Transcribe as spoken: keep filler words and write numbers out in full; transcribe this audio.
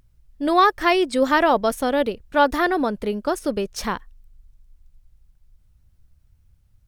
ନୂଆଖାଇ ଜୁହାର ଅବସରରେ ପ୍ରଧାନମନ୍ତ୍ରୀଙ୍କ ଶୁଭେଚ୍ଛା ।